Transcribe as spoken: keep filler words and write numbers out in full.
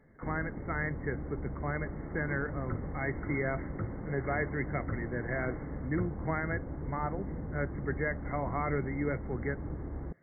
climate scientist with the Climate Center of I C F, an advisory company that has new climate models uh, to project how hotter the U S will get